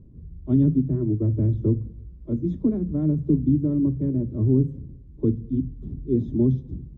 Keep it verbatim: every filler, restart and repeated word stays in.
Anyagi támogatások. Az iskolát választók bizalma kellett ahhoz, hogy itt és most